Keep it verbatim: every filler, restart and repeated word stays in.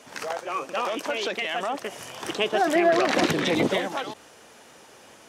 Don't, don't, don't touch the camera. You can't touch the camera.